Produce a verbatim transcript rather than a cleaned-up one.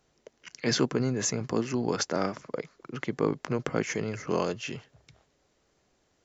As opening the Singapore Zoo was staffed by zookeepers with no prior training in zoology.